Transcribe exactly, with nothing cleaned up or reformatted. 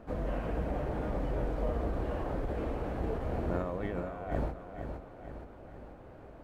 Oh, look at that.